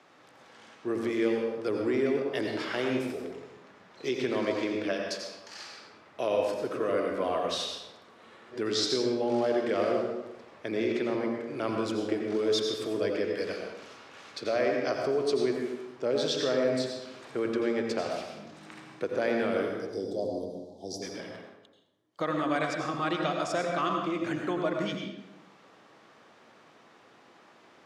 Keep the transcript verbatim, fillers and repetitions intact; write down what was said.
reveal the real and painful economic impact of the coronavirus. There is still a long way to go, and the economic numbers will get worse before they get better. Today, our thoughts are with those Australians who are doing it tough, but they know that their government has their back. Corona virus महामारी का असर काम के घंटों पर भी